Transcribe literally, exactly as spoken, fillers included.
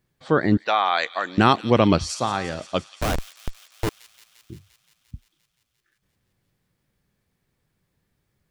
suffer and die are not what a Messiah, a Christ.